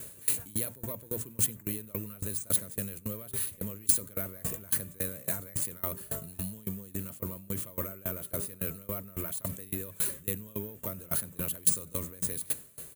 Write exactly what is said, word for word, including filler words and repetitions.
Y ya poco a poco fuimos incluyendo algunas de estas canciones nuevas. Hemos visto que la, reacción, la gente ha reaccionado muy, muy, de una forma muy favorable a las canciones nuevas. Nos las han pedido de nuevo cuando la gente nos ha visto dos veces